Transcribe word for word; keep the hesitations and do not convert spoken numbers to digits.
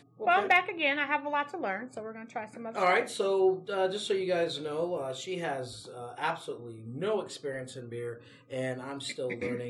Okay. Well, I'm back again. I have a lot to learn, so we're going to try some other All stuff. Right, so uh, just so you guys know, uh, she has uh, absolutely no experience in beer, and I'm still learning.